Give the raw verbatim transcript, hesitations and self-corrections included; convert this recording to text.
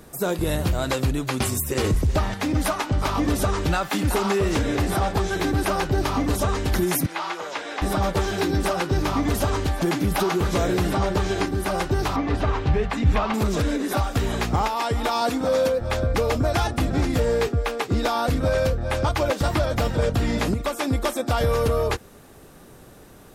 Again, on a venu pour tester. Na fi connaît. Chris Pépito de Paris. Betty Famille. Ah, il est arrivé, l'homme est là d'Ibié. Il est arrivé, après le chef d'un Pépi. Nico c'est Nico c'est Tayoro.